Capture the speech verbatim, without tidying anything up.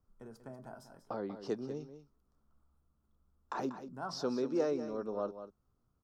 It is fantastic. Are you kidding me? I no. So maybe I ignored a lot of